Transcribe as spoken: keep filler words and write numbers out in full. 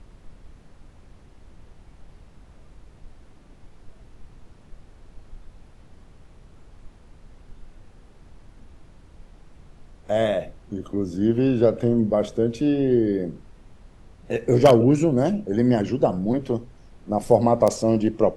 É, inclusive já tem bastante. é, Eu já uso, né? Ele me ajuda muito na formatação de